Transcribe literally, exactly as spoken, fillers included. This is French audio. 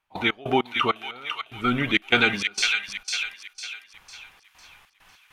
par des robots nettoyeurs venus des canalisations.